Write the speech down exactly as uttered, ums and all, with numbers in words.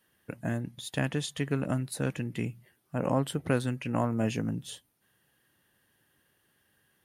and statistical uncertainty are also present in all measurements.